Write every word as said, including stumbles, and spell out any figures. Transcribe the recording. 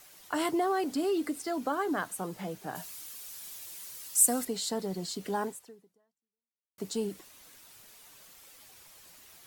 I had no idea you could still buy maps on paper. Sophie shuddered as she glanced through the, the Jeep.